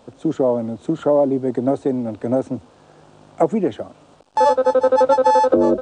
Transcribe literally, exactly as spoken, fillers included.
Zuschauerinnen und Zuschauer, liebe Genossinnen und Genossen, auf Wiederschauen.